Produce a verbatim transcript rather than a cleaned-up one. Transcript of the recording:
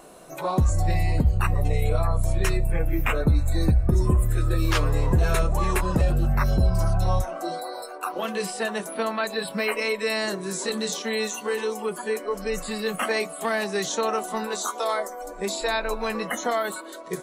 Boston, and they all flip, everybody just move, cause they only love you and everything. One descendant film, I just made eight M's. This industry is riddled with fickle bitches and fake friends. They showed up from the start, they shadow in the charts. They